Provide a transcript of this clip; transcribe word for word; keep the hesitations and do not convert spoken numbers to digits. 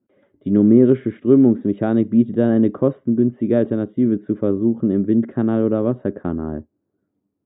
Die numerische Strömungsmechanik bietet dann eine kostengünstige Alternative zu Versuchen im Windkanal oder Wasserkanal.